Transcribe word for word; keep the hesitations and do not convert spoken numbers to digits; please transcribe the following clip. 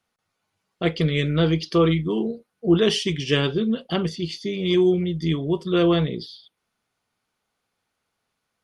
Akken yenna Victor Hugo, ulac i iǧehden am tikti iwumi i d-yewweḍ lawan-is.